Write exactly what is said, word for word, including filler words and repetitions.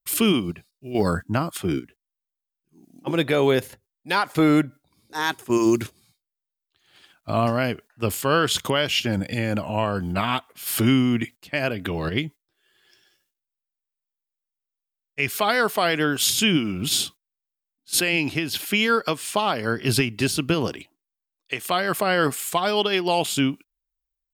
food or not food? I'm going to go with not food. Not food. All right. The first question in our not food category. A firefighter sues, saying his fear of fire is a disability. A firefighter filed a lawsuit